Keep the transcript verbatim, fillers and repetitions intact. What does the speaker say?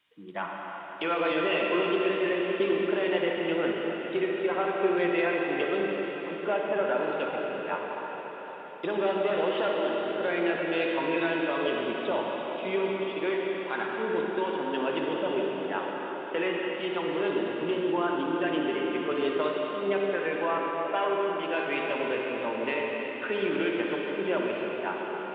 이와 관련해 볼로디미르 젤렌스키 우크라이나 대통령은 키르스크 하르키우에 대한 공격은 국가 테러라고 지적했습니다. 이런 가운데 러시아군은 우크라이나 군의 격렬한 저항에 부딪혀 주요 도시를 단 한 곳도 점령하지 못하고 있습니다. 젤렌스키 정부는 군인과 민간인들이 길거리에서 침략자들과 싸울 준비가 돼 있다고 밝힌 가운데 그 이유를 계속 풀이하고 있습니다.